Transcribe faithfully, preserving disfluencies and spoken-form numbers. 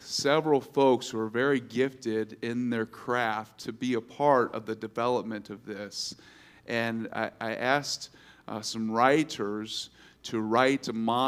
several folks who are very gifted in their craft to be a part of the development of this. And I, I asked uh, some writers to write a